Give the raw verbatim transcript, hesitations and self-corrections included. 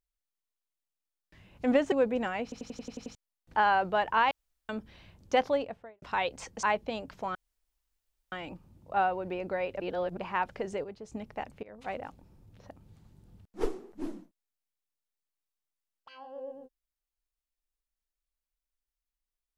Invisibility would be nice, uh, but I am deathly afraid of heights. I think flying uh, would be a great ability to have because it would just nick that fear right out. So.